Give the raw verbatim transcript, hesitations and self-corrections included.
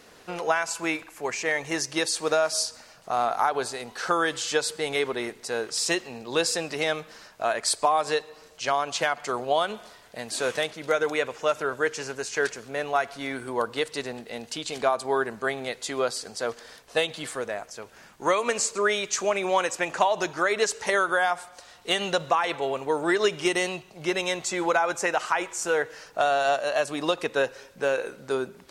Last week for sharing his gifts with us. Uh, I was encouraged just being able to, to sit and listen to him uh, exposit John chapter one. And so thank you, brother. We have a plethora of riches of this church of men like you who are gifted in, in teaching God's word and bringing it to us. And so thank you for that. So Romans three twenty-one, it's been called the greatest paragraph in the Bible, and we're really getting getting into what I would say the heights are uh, as we look at the, the the